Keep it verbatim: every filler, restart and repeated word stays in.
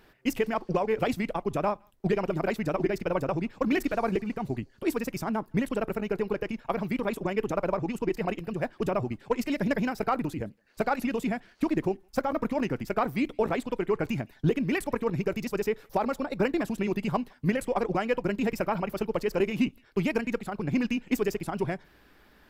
इस खेत में आप उगाओगे राइस व्हीट, आपको ज्यादा उगेगा, मतलब राइस व्हीट ज्यादा उगेगा, इसकी पैदावार ज्यादा होगी और मिलेट्स की पैदावार रिलेटिवली कम होगी। तो इस वजह से किसान ना मिलेट्स को ज्यादा प्रेफर नहीं करते। उनको लगता है कि अगर हम व्हीट और राइस उगाएंगे तो ज्यादा पैदावार होगी, उसको बेच के हमारी इनकम जो है वो ज्यादा होगी। और इसके लिए कहीं ना कहीं ना सरकार भी दोषी है। सरकार इसलिए दोषी है क्योंकि देखो सरकार ना प्रोक्योर नहीं करती। सरकार व्हीट और राइस को तो प्रोक्योर करती है लेकिन मिलेट्स को प्रोक्योर नहीं करती, जिस वजह से फार्मर्स को ना एक गारंटी महसूस नहीं होती कि हम मिलेट्स को अगर उगाएंगे तो गारंटी है कि सरकार हमारी फसल को परचेज करेगी ही। तो ये गारंटी जब किसान को नहीं मिलती, इस वजह से किसान जो है